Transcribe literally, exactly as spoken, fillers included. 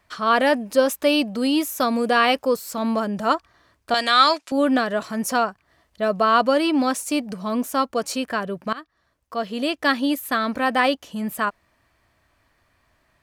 भारत जस्तै दुई समुदायको सम्बन्ध तनावपूर्ण रहन्छ र बाबरी मस्जिद ध्वंसपछिका रूपमा कहिलेकाहीँ साम्प्रदायिक हिंसा